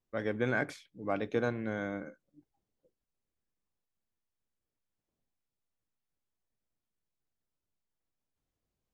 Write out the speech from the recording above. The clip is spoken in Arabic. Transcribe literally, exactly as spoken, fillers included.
بقى جايب لنا اكل، وبعد كده ان